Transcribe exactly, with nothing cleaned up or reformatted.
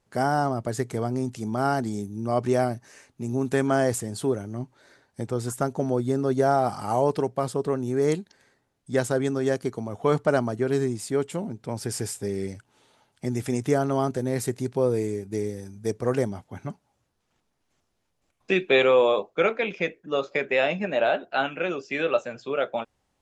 acá, me parece que van a intimar y no habría ningún tema de censura, ¿no? Entonces están como yendo ya a otro paso, otro nivel, ya sabiendo ya que como el juego es para mayores de dieciocho, entonces este, en definitiva no van a tener ese tipo de, de, de problemas, pues, ¿no? Sí, pero creo que el G- los G T A en general han reducido la censura con